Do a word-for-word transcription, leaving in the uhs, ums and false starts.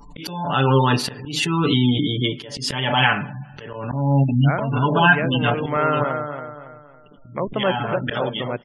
hago el servicio y, y que así se vaya pagando, pero no, ah, no, no, no, no, no, no, no, no, automatizar, automatizar